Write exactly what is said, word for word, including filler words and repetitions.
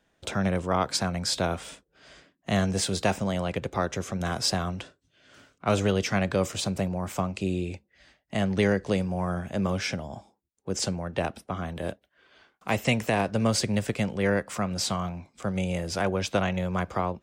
alternative rock sounding stuff. And this was definitely like a departure from that sound. I was really trying to go for something more funky and lyrically more emotional with some more depth behind it. I think that the most significant lyric from the song for me is, I wish that I knew my pro-